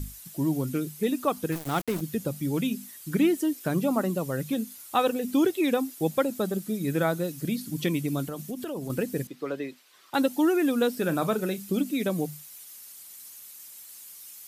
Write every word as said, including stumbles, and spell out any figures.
குழு ஒன்று ஹெலிகாப்டரில் நாட்டை விட்டு தப்பி ஓடி கிரீஸில் தஞ்சம் அடைந்த வழக்கில் அவர்களை துருக்கியிடம் ஒப்படைப்பதற்கு எதிராக கிரீஸ் உச்சநீதிமன்றம் உத்தரவு ஒன்றை பிறப்பித்துள்ளது. அந்த குழுவில் உள்ள சில நபர்களை துருக்கியிடம்